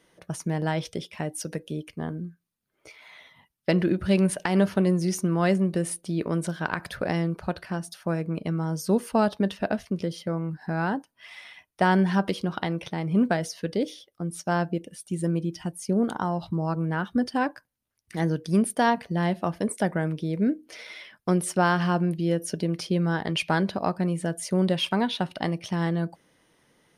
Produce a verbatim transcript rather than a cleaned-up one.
etwas mehr Leichtigkeit zu begegnen. Wenn du übrigens eine von den süßen Mäusen bist, die unsere aktuellen Podcast-Folgen immer sofort mit Veröffentlichung hört, dann habe ich noch einen kleinen Hinweis für dich. Und zwar wird es diese Meditation auch morgen Nachmittag, also Dienstag, live auf Instagram geben. Und zwar haben wir zu dem Thema entspannte Organisation der Schwangerschaft eine kleine